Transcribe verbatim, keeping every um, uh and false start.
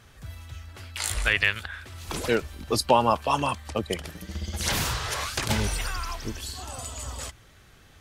They didn't. Here, let's bomb up. Bomb up. Okay. Oops.